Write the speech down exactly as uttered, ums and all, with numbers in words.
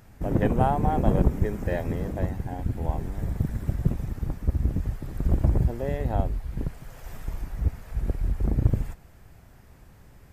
มันเห็นล้ามากเราก็เปลี่ยนแปลงนี้ไปหาขวามทะเลครับ